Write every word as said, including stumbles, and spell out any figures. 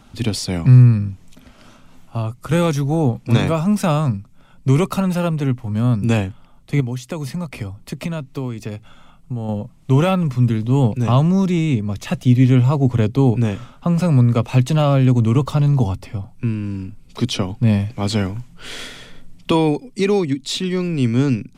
드렸어요. 음. 아 그래가지고 뭔가 네. 항상 노력하는 사람들을 보면 네. 되게 멋있다고 생각해요. 특히나 또 이제 뭐 노래하는 분들도 네. 아무리 막 차트 일 위를 하고 그래도 네. 항상 뭔가 발전하려고 노력하는 것 같아요. 음, 그렇죠. 네, 맞아요. 또 일오칠육님은